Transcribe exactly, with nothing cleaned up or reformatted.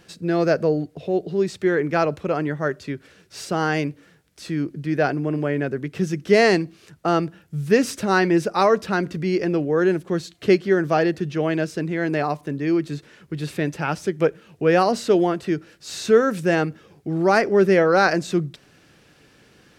know that the Holy Spirit and God will put it on your heart to sign to do that in one way or another. Because again, um, this time is our time to be in the Word. And of course, Cake, you're invited to join us in here, and they often do, which is which is fantastic. But we also want to serve them right where they are at. And so